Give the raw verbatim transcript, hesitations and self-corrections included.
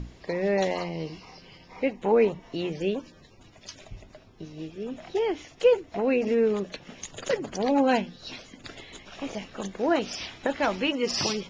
Good. Good boy. Easy. Easy. Yes. Good boy, Luke. Good boy. Yes. He's a good boy. Look how big this boy is.